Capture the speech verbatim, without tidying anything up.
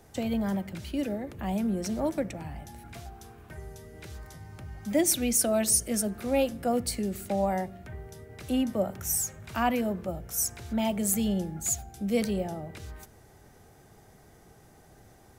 Trading on a computer, I am using Overdrive. This resource is a great go-to for ebooks, audiobooks, magazines, video.